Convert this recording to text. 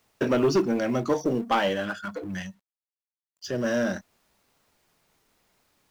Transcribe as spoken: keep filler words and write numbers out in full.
แต่มันรู้สึกอย่างนั้นมันก็คงไปแล้วนะครับคุณแม็กใช่ไหม